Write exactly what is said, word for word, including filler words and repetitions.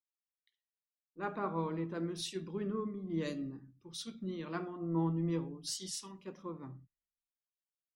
La parole est à Monsieur Bruno Millienne, pour soutenir l'amendement numéro six cent quatre-vingts.